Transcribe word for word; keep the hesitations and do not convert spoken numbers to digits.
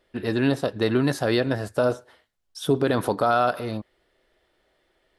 De lunes a, de lunes a viernes estás súper enfocada en